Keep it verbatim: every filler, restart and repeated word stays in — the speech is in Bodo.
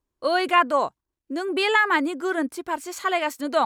ओइ, गाद'। नों बे लामानि गोरोन्थि फारसे सालायगासिनो दं।